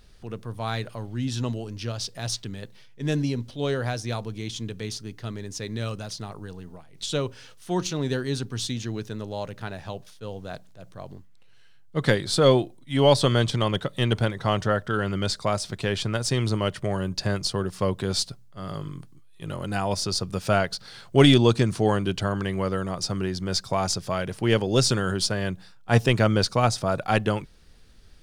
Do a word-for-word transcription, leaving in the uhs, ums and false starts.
to provide a reasonable and just estimate, and then the employer has the obligation to basically come in and say, no, that's not really right. So fortunately, there is a procedure within the law to kind of help fill that that problem. Okay, so you also mentioned on the independent contractor and the misclassification. That seems a much more intense, sort of focused, um, you know, analysis of the facts. What are you looking for in determining whether or not somebody's misclassified? If we have a listener who's saying, I think I'm misclassified, I don't